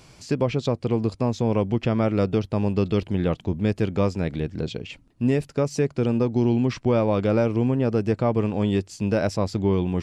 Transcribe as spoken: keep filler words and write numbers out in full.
Başa çatdırıldıqdan sonra bu kəmərlə dörd tam dörd milyard kub metr qaz nəql ediləcək. Neft-qaz sektorunda qurulmuş bu əlaqələr Rumuniyada dekabrın on yeddisində əsası qoyulmuş.